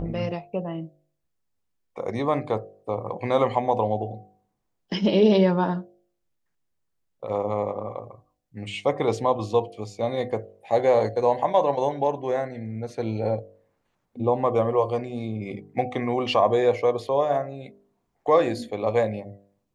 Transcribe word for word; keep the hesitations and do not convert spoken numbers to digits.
امبارح كده يعني. تقريبا كانت أغنية لمحمد رمضان. ايه هي بقى؟ آه مش فاكر اسمها بالظبط، بس يعني كانت حاجة كده. ومحمد رمضان برضو يعني من الناس اللي اللي هم بيعملوا أغاني ممكن نقول شعبية شوية، بس هو يعني كويس في الأغاني يعني.